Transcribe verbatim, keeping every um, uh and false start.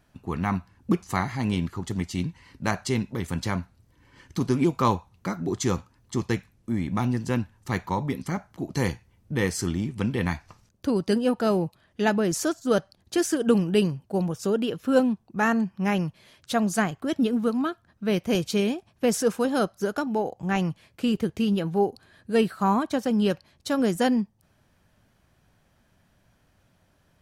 của năm bứt phá hai nghìn không trăm mười chín đạt trên bảy phần trăm. Thủ tướng yêu cầu các bộ trưởng, chủ tịch, Ủy ban Nhân dân phải có biện pháp cụ thể để xử lý vấn đề này. Thủ tướng yêu cầu là bởi sốt ruột trước sự đủng đỉnh của một số địa phương, ban, ngành trong giải quyết những vướng mắc về thể chế, về sự phối hợp giữa các bộ, ngành khi thực thi nhiệm vụ, gây khó cho doanh nghiệp, cho người dân.